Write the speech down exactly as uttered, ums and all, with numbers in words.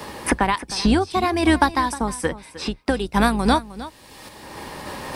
それから塩キャラメルバターソース、しっとり卵の